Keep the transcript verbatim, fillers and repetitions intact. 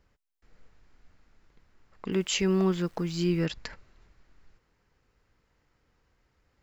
включи музыку зиверт